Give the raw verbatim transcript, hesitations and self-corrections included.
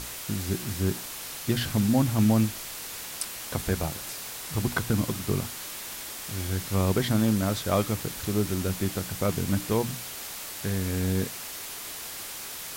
זה, זה, יש המון המון קפה בארץ, תרבות קפה מאוד גדולה. וכבר הרבה שנים מאז שהארקאפ התחילו את זה, לדעתי את הקפה באמת טוב.